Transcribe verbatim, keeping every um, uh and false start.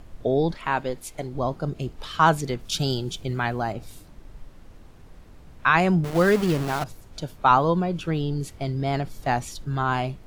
old habits and welcome a positive change in my life. I am worthy enough to follow my dreams and manifest my